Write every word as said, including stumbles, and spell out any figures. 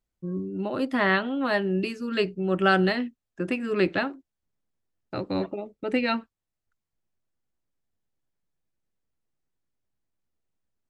Mỗi tháng mà đi du lịch một lần đấy, tớ thích du lịch lắm. Cậu có có có thích không?